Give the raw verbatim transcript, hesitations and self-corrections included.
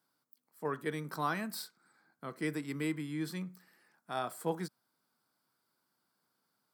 for getting clients, okay, that you may be using. Uh, focus